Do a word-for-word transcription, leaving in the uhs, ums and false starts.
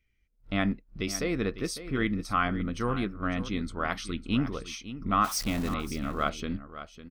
And they say that at this period in time, the majority of the Varangians were actually English, not Scandinavian or Russian.